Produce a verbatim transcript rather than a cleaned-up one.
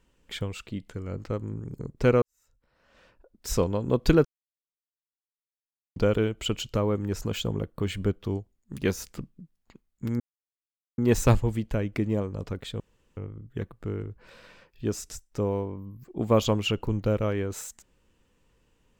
książki i tyle. Tam teraz co? No, no tyle przeczytałem Niesnośną lekkość bytu. Jest niesamowita i genialna ta książka. Jakby jest to, uważam, że Kundera jest